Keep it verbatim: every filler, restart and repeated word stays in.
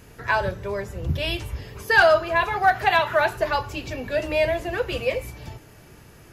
out of doors and gates. So we have our work cut out for us to help teach him good manners and obedience.